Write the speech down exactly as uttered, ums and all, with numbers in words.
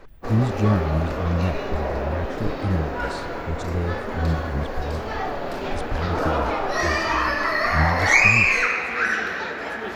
These journeys are met by the natural enemies which live in man's body, as powerful as the strength.